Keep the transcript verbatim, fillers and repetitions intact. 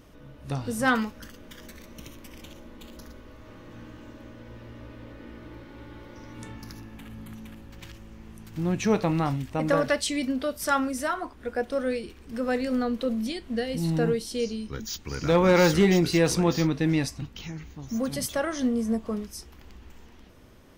Да. Замок. Ну что там нам? Там Это дальше... вот очевидно тот самый замок, про который говорил нам тот дед, да, из mm. второй серии. Давай разделимся и осмотрим это место. Будь осторожен, незнакомец.